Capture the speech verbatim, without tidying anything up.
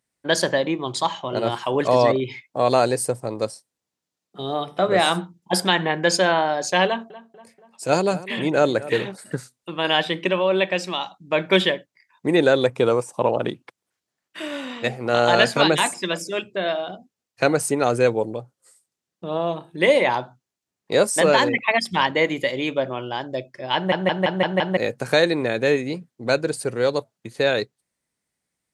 هندسة تقريبا صح انا ولا في حولت اه زيي؟ اه لا لسه في هندسة. اه طب يا بس عم اسمع ان هندسة سهلة. سهلة؟ مين قال لك كده؟ ما انا عشان كده بقول لك اسمع بنكشك. مين اللي قال لك كده؟ بس حرام عليك. انا احنا اسمع خمس العكس بس قلت. خمس سنين عذاب والله. اه ليه يا عم؟ يس ده انت عندك يعني. حاجة اسمها اعدادي تقريبا، ولا عندك عندك عندك عندك, عندك, عندك. آه، تخيل ان اعدادي دي بدرس الرياضة بتاعت